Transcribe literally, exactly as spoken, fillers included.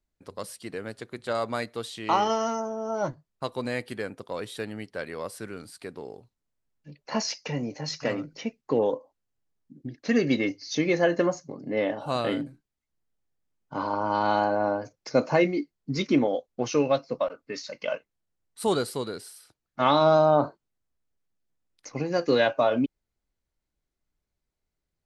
とか好きでめちゃくちゃ毎年あ箱根駅伝とかは一緒に見たりはするんですけど、ー、確かに確かに。は結構、テレビで中継されてますもんね。い。はい。はい。あー、つかタイミ、時期もお正月とかでしたっけ、あれ。そうです、そうです。あー、それだとやっぱ